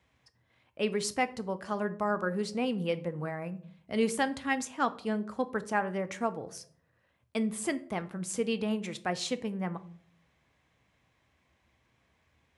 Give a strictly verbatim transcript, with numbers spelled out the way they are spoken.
A respectable colored barber whose name he had been wearing, and who sometimes helped young culprits out of their troubles, and sent them from city dangers by shipping them